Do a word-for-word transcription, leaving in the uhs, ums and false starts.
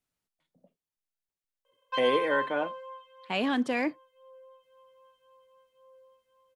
Hey, Erica. Hey, Hunter.